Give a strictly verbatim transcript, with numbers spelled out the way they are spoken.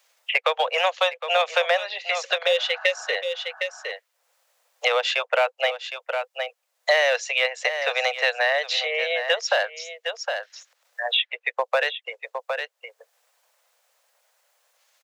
Ficou bom. E não foi, não foi menos difícil do que eu achei que ia ser. Eu achei que ia ser. Eu achei o prato na, eu achei o prato na, é, eu segui a receita é, que eu vi na internet e deu certo. E deu certo. Acho que ficou parecido, ficou parecido.